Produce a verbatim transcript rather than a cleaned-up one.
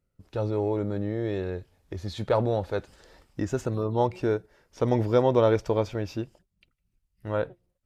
quinze euros le menu et, et c'est super bon en fait. Et ça, ça me manque, euh, ça manque vraiment dans la restauration ici. Ouais.